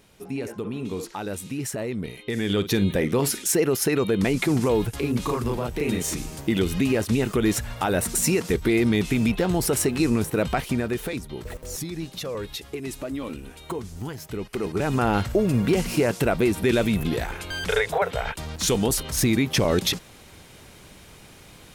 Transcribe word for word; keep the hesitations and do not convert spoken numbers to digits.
Días domingos a las diez a eme en el ochenta y dos cero cero de Macon Road en Córdoba, Tennessee. Y los días miércoles a las siete pe eme te invitamos a seguir nuestra página de Facebook City Church en español con nuestro programa Un viaje a través de la Biblia. Recuerda, somos City Church